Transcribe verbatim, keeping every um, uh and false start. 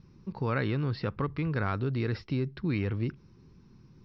ancora io non sia proprio in grado di restituirvi